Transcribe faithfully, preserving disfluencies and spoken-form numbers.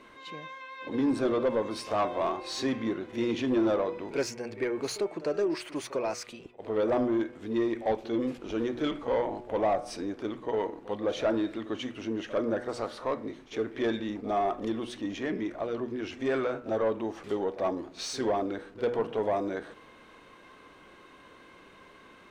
Międzynarodowa wystawa Sybir, więzienie narodu. Prezydent Białegostoku Tadeusz Truskolaski. Opowiadamy w niej o tym, że nie tylko Polacy, nie tylko Podlasianie, nie tylko ci, którzy mieszkali na Kresach Wschodnich, cierpieli na nieludzkiej ziemi, ale również wiele narodów było tam zsyłanych, deportowanych.